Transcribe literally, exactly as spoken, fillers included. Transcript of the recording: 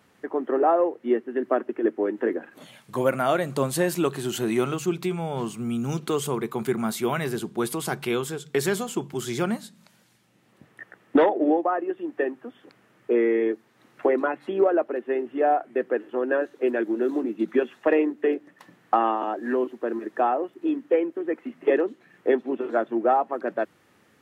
controlado y este es el parte que le puedo entregar. Gobernador, entonces lo que sucedió en los últimos minutos sobre confirmaciones de supuestos saqueos, ¿es, ¿es eso, suposiciones? No, hubo varios intentos, eh, fue masiva la presencia de personas en algunos municipios frente a los supermercados, intentos existieron en Fusagasugá, Facatativá,